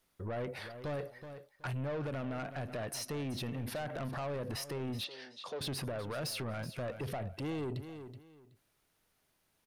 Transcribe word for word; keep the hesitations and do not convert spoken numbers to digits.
right? But I know that I'm not at that stage. And in fact, I'm probably at the stage closer to that restaurant that if I did